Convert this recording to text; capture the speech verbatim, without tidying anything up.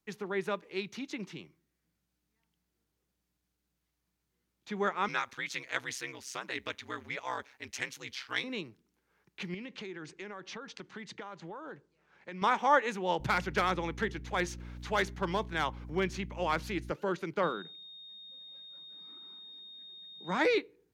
is to raise up a teaching team to where I'm not preaching every single Sunday, but to where we are intentionally training communicators in our church to preach God's word. And my heart is, well, Pastor John's only preaching twice twice per month now. When's he? Oh, I see, it's the first and third. Right?